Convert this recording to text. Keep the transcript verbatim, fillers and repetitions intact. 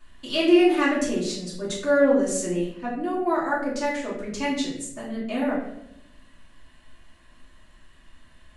The Indian habitations which girdle this city have no more architectural pretensions than an Arab.